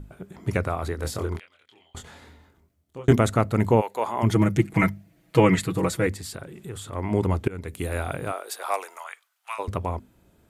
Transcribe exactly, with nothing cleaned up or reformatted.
mikä tämä asia tässä oli. Toisinpäin katsoa, niin K K on semmoinen pikkuinen toimisto tuolla Sveitsissä, jossa on muutama työntekijä ja, ja se hallinnoi valtavaa